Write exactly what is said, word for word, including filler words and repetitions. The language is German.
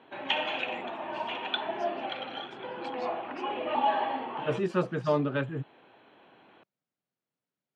Das ist was Besonderes.